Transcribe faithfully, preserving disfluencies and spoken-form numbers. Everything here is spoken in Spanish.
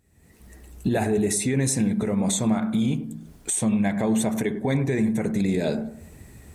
Las deleciones en el cromosoma Y son una causa frecuente de infertilidad.